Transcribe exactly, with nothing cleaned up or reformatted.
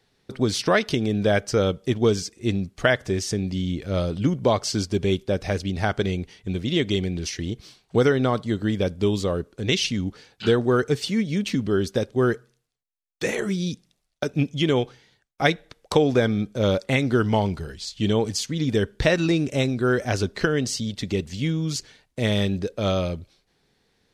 It was striking in that uh, it was in practice in the uh, loot boxes debate that has been happening in the video game industry. Whether or not you agree that those are an issue, there were a few YouTubers that were very, uh, you know, I call them uh, anger mongers. You know, it's really they're peddling anger as a currency to get views and uh,